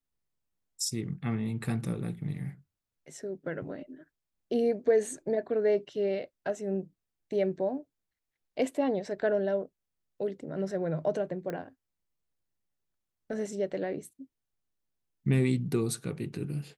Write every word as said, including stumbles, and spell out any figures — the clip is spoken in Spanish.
Sí, a mí me encanta Black Mirror. Es súper buena. Y pues me acordé que hace un tiempo, este año sacaron la u- última, no sé, bueno, otra temporada. No sé si ya te la viste. Me vi dos capítulos.